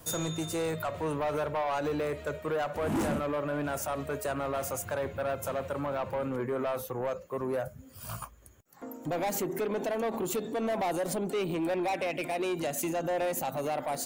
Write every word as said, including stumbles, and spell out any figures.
समितीचे कापूस बाजारभाव आलेले आहेत। तत्पूर्वी आपण चॅनलवर नवीन असाल तर चॅनलला सबस्क्राइब करा। चला तर मग आपण व्हिडिओला सुरुवात करूया। बघा शेतकरी मित्रांनो, कृषी उत्पन्न बाजार समिती हिंगणघाट या ठिकाणी जास्तीचा दर आहे सात हजार पाचशे